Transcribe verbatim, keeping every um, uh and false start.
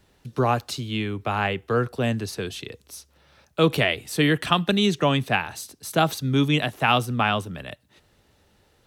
brought to you by Birkeland Associates. Okay, so your company is growing fast. Stuff's moving a thousand miles a minute.